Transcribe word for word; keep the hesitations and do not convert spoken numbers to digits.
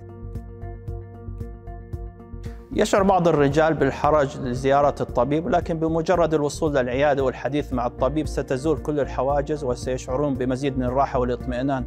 يشعر بعض الرجال بالحرج لزيارة الطبيب، لكن بمجرد الوصول للعيادة والحديث مع الطبيب ستزول كل الحواجز وسيشعرون بمزيد من الراحة والاطمئنان.